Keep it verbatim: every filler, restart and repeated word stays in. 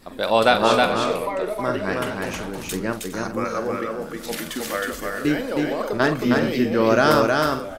Okay, all that, all that. Man, بگم بگم. I won't be too fired up. من دیدی که دارم